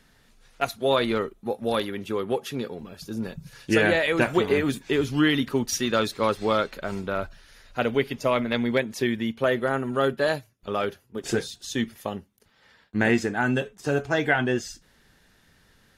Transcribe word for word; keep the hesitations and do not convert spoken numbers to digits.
that's why you're why you enjoy watching it almost, isn't it? So yeah, yeah it was definitely. it was it was really cool to see those guys work, and uh, had a wicked time. And then we went to the playground and rode there a load, which was super fun. Amazing. And the, so the playground is